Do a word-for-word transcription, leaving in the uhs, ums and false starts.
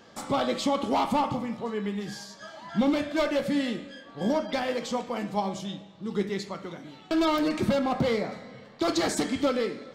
Pas élection trois fois pour une premier ministre. Nous mettons le défi, route gagne élection pour une fois aussi. Nous guettons espoir de gagner. Non, il y a qui fait ma paix. Tout Dieu c'est qui te l'est.